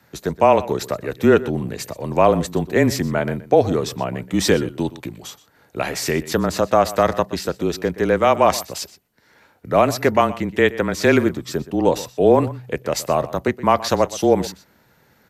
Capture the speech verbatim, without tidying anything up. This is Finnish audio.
palkoista ja työtunneista on valmistunut ensimmäinen pohjoismainen kyselytutkimus. Lähes seitsemänsataa startupissa työskentelevää vastasi. Danske Bankin teettämän selvityksen tulos on, että startupit maksavat Suomessa